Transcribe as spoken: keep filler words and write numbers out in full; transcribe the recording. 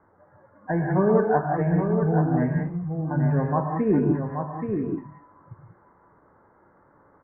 I heard a faint movement under my feet.